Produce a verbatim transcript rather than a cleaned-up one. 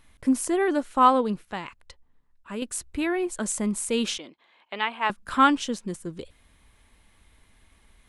Consider the following fact. I experience a sensation and I have consciousness of it.